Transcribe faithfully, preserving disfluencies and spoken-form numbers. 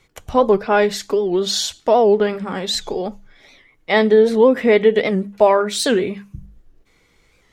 The public high school is Spalding High School and is located in Bar City.